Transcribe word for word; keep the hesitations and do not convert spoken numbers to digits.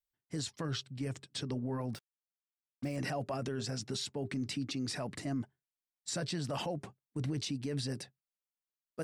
his first gift to the world. May it help others as the spoken teachings helped him. Such is the hope with which he gives it. But